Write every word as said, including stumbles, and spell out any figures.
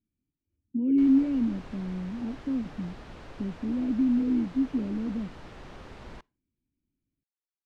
Mo rí ní ọ̀nà tààrà apá ọ̀tún, tẹ̀síwájú lórí títì ọlọ́dà.